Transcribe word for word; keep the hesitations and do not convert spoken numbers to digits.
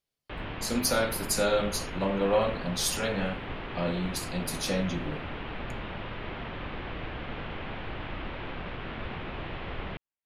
Sometimes the terms longeron and stringer are used interchangeably.